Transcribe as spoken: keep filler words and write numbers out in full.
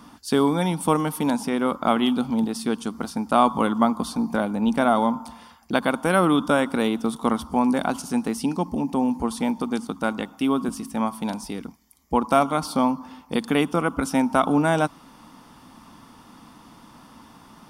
Según el informe financiero abril dos mil dieciocho presentado por el Banco Central de Nicaragua, la cartera bruta de créditos corresponde al sesenta y cinco punto uno por ciento del total de activos del sistema financiero. Por tal razón, el crédito representa una de las